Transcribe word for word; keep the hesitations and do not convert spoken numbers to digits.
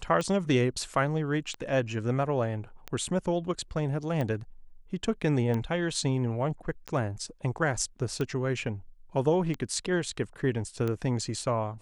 Tarzan of the Apes finally reached the edge of the Meadowland where Smith Oldwick's plane had landed. He took in the entire scene in one quick glance and grasped the situation, although he could scarce give credence to the things he saw.